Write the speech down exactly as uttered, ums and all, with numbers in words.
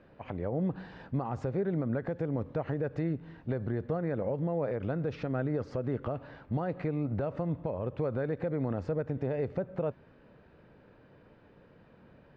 اليوم مع سفير المملكة المتحدة لبريطانيا العظمى وإيرلندا الشمالية الصديقة مايكل دافنبورت، وذلك بمناسبة انتهاء فترة